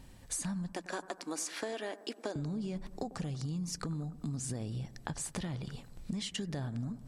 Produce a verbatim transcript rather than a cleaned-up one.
Саме така атмосфера і панує в Українському музеї Австралії. Нещодавно